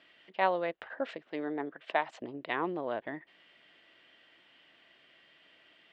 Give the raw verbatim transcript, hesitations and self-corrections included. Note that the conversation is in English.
Galloway perfectly remembered fastening down the letter.